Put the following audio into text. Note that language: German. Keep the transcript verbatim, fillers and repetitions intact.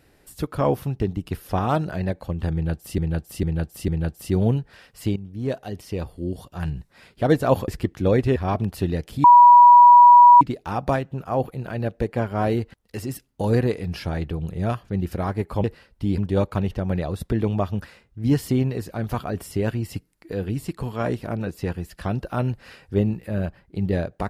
zu kaufen, denn die Gefahren einer Kontamination sehen wir als sehr hoch an. Ich habe jetzt auch, es gibt Leute, die haben Zöliakie, die arbeiten auch in einer Bäckerei. Es ist eure Entscheidung, ja, wenn die Frage kommt, die, ja, kann ich da meine Ausbildung machen? Wir sehen es einfach als sehr risik- risikoreich an, als sehr riskant an, wenn äh, in der Back